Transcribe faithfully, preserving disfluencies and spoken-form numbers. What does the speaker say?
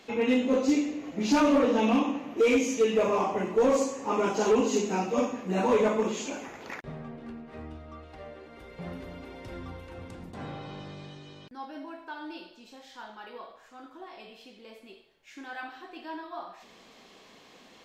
Maintain করছি বিশাল বড় যেন এই স্কিল ডেভেলপমেন্ট কোর্স আমরা চালুর সিদ্ধান্ত নেব, এটা পরিষ্কার। नोभेम्बर तालनि जिसा सालमारियाव सनखला एडिसि भिलेजनि सुनाराम हातिगानाव